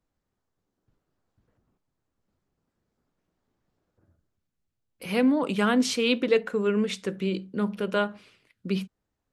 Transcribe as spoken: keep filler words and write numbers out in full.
Hem o yani şeyi bile kıvırmıştı bir noktada.